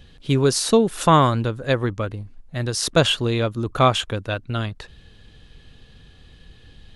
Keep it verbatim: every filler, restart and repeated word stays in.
He was so fond of everybody, and especially of Lukashka that night.